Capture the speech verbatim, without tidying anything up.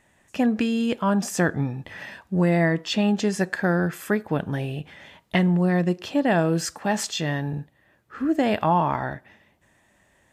can be uncertain, where changes occur frequently, and where the kiddos question who they are.